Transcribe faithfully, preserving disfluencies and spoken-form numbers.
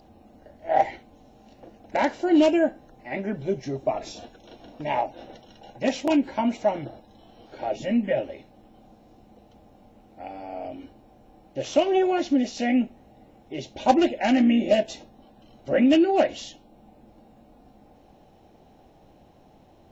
Uh, back for another Angry Blue Jukebox. Now, this one comes from Cousin Billy. Um, the song he wants me to sing is Public Enemy hit Bring the Noise.